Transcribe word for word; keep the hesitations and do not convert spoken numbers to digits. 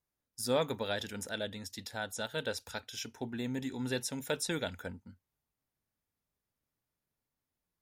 Sorge bereitet uns allerdings die Tatsache, dass praktische Probleme die Umsetzung verzögern könnten.